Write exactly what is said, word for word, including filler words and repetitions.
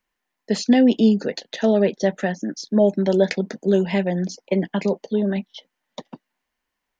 The snowy egret tolerates their presence more than the little blue herons in adult plumage.